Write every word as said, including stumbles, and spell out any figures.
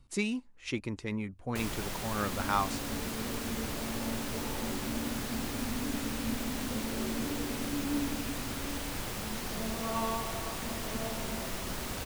See, she continued, pointing to the corner of the house.